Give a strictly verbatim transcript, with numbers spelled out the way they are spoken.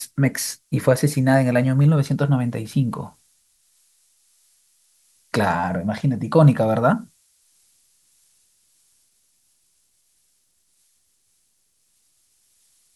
Mex y fue asesinada en el año mil novecientos noventa y cinco. Claro, imagínate, icónica, ¿verdad?